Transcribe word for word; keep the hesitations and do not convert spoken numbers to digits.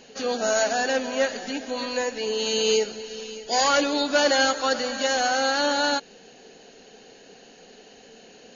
أَلَمْ يَأْتِكُمْ نَذِيرٌ قَالُوا بَلَىٰ قَدْ جَاءَ